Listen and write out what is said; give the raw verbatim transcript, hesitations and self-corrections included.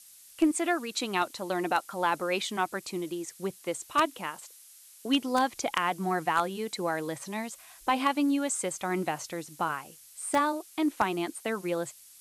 Consider reaching out to learn about collaboration opportunities with this podcast. We'd love to add more value to our listeners by having you assist our investors buy, sell, and finance their real estate.